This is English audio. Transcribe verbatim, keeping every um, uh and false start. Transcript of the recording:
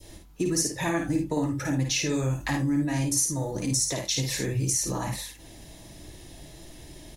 He was apparently born premature and remained small in stature through his life.